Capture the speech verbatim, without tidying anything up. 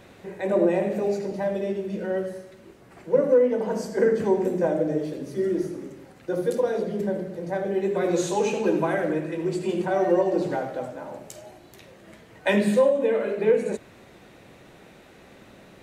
and the landfills contaminating the earth. We're worried about spiritual contamination, seriously. The fitrah is being con contaminated by the social environment in which the entire world is wrapped up now. And so there, there's this